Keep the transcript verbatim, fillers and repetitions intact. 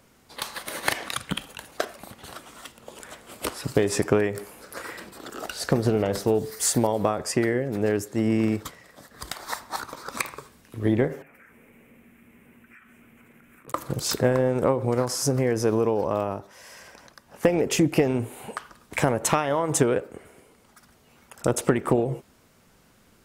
So basically, just comes in a nice little small box here, and there's the reader. And oh, what else is in here is a little uh, thing that you can kind of tie onto it. That's pretty cool.